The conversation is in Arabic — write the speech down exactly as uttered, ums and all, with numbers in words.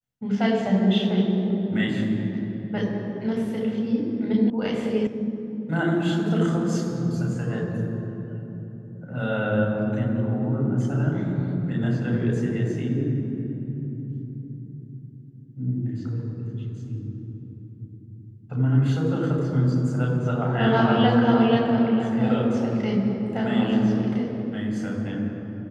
مسلسل مش فيلم. ماشي. ب- مثل فيه منه أساسي. ما أنا مش شاطر خالص في المسلسلات. آه ممكن نقول مثلا من الناس اللي بيبقى آسر ياسين. مين الناس اللي بيبقى آسر ياسين؟ طب ما أنا مش شاطر خالص في المسلسلات بصراحة، يعني أنا ما هقول لك عنديش هقول لك هقول لك هقول لك اختيارات. سؤال تاني. لا هقول لك ماشي. سؤال تاني. ماشي سؤال تاني.